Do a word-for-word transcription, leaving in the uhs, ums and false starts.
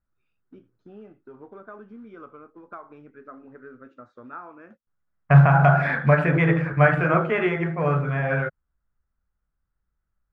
E quinto, eu vou colocar a Ludmilla, para não colocar alguém, um representante nacional, né? mas, você queria, mas você não queria que fosse, né?